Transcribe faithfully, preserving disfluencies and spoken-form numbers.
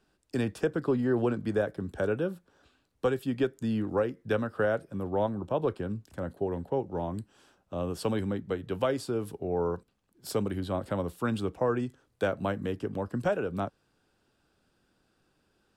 in a typical year wouldn't be that competitive. But if you get the right Democrat and the wrong Republican, kind of quote unquote wrong, uh, somebody who might be divisive or somebody who's on kind of on the fringe of the party, that might make it more competitive. Not